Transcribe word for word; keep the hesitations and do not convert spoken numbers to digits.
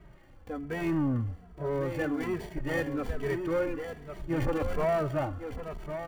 também o Zé Luiz Fidel, nosso diretor, e o Júlio Prosa.